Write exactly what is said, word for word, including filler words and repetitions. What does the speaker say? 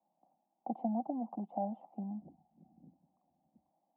Почему ты не включаешь фильм?